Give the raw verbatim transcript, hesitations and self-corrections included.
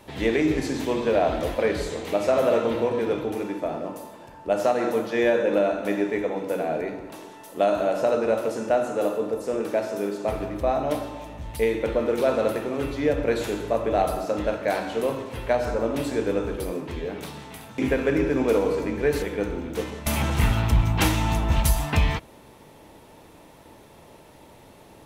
Gli eventi si svolgeranno presso la Sala della Concordia del Comune di Fano, la Sala Ipogea della Mediateca Montanari, la Sala di rappresentanza della Fondazione di Cassa di Risparmio di Fano e, per quanto riguarda la tecnologia, presso il Fab Lab di Sant'Arcangelo, Casa della Musica e della Tecnologia. Intervenite numerose, l'ingresso è gratuito.